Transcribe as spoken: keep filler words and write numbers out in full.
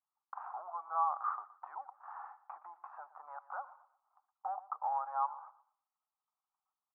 tvåhundrasjuttio kubikcentimeter och arean